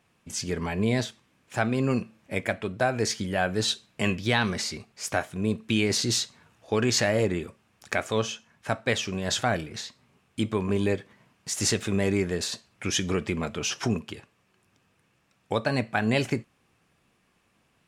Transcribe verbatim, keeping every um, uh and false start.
της Γερμανίας θα μείνουν εκατοντάδες χιλιάδες ενδιάμεσοι σταθμοί πίεσης χωρίς αέριο, καθώς θα πέσουν οι ασφάλειες, είπε ο Μίλλερ στις εφημερίδες του συγκροτήματος Funke. Όταν επανέλθει